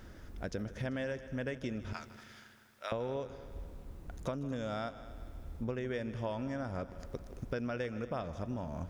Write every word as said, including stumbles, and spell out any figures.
อาจจะแค่ไม่ได้ไม่ได้กินผักแล้วก้อนเนื้อบริเวณท้องเนี่ยนะครับเป็นมะเร็งหรือเปล่าครับหมอ